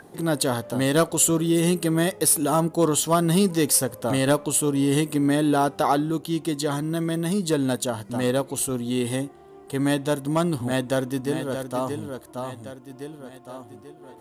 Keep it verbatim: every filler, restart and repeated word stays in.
देखना चाहता। मेरा कसूर ये है कि मैं इस्लाम को रुस्वा नहीं देख सकता। मेरा कसूर ये है कि मैं ला ताल्लुकी के जहन्नम में नहीं जलना चाहता। मेरा कसूर ये है कि मैं दर्दमंद हूँ, मैं दर्द दिल रखता हूँ।